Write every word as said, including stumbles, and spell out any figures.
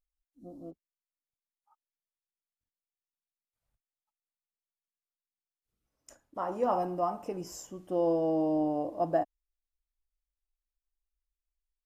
Mm-mm. Ma io avendo anche vissuto, vabbè,